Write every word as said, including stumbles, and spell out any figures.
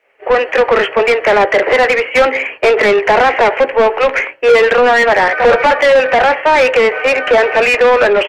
Encuentro correspondiente a la tercera división entre el Tarrasa Fútbol Club y el Roda de Bará. Por parte del Tarrasa hay que decir que han salido los